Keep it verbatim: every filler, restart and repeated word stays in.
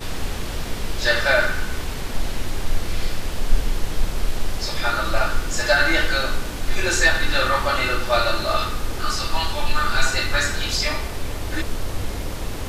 مساء الخير. Subhanallah, c'est-à-dire que plus le serviteur reconnaît le droit d'Allah en se conformant à ses prescriptions,